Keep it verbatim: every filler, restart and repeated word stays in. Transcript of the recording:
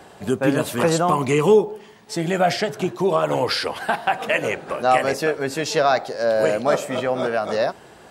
Depuis l'affaire Spanghero, c'est que les vachettes qui courent à Longchamp. Quelle époque! Non, quelle monsieur, époque. monsieur Chirac, euh, oui. moi je suis Jérôme Leverdière.